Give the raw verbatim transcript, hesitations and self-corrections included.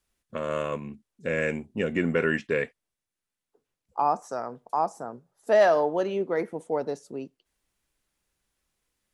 um, and, you know, getting better each day. Awesome. Awesome. Phil, what are you grateful for this week?